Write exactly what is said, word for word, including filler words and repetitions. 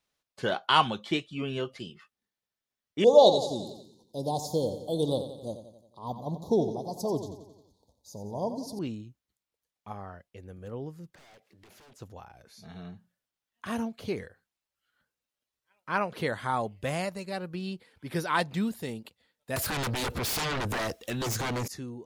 to I'ma kick you in your teeth. You're right, shit. And that's fair. Hey, look, look, I'm, I'm cool. Like I told you. So long as we are in the middle of the pack defensive-wise, uh-huh. I don't care. I don't care how bad they got to be, because I do think that's going to be a persona that and is going to